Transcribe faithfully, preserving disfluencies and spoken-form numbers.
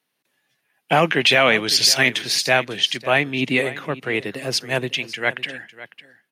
Al Gergawi was assigned to establish Dubai Media Incorporated as managing director.